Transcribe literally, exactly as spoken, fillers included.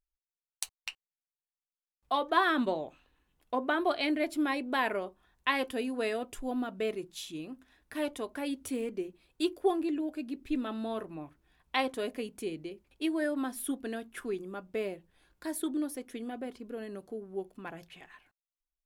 Obambo. Obambo en rech ma ibaro aeto iweyo tuo maber e chieng', kaeto ka itede, ikuongi luoke gi pi mamor mor, aeto eka itede, iweyo ma sup ne ochwiny maber. Ka subno osechwiny maber tibiro neno kowuok marachar.